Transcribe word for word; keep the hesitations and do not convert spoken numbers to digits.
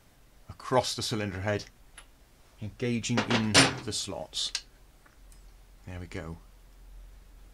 across the cylinder head, engaging in the slots. There we go.